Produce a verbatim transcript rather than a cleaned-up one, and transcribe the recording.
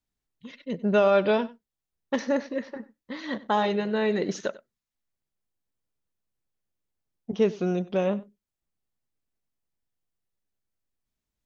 Doğru. Aynen öyle. İşte kesinlikle.